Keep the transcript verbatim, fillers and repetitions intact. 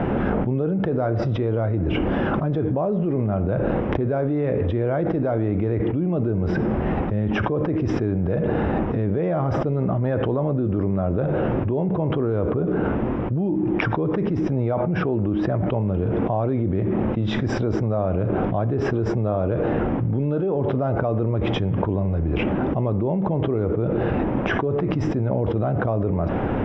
Bunların tedavisi cerrahidir. Ancak bazı durumlarda tedaviye, cerrahi tedaviye gerek duymadığımız e, çikolata kistlerinde e, veya hastanın ameliyat olamadığı durumlarda doğum kontrol hapı bu çikolata kistinin yapmış olduğu semptomları, ağrı gibi, ilişki sırasında ağrı, adet sırasında ağrı, bunları ortadan kaldırmak için kullanılabilir. Ama doğum kontrol hapı çikolata kistini ortadan kaldırmaz.